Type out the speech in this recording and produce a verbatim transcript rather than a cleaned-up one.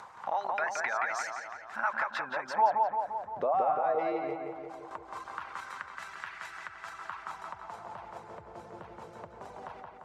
All the best, guys. I'll catch you next one. Bye.